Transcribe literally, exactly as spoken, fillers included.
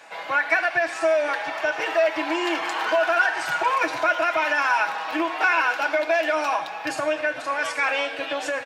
Para cada pessoa que depender de mim, vou estar lá disposto para trabalhar e lutar, dar meu melhor, principalmente para as pessoas mais carentes, que eu tenho certeza.